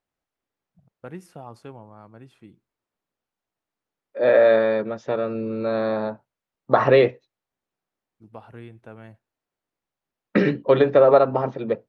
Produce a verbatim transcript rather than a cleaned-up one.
باريس عاصمة، ما ماليش فيه. آه مثلا آه بحرين. البحرين تمام. قول لي انت بقى بلد بحر في الباقي.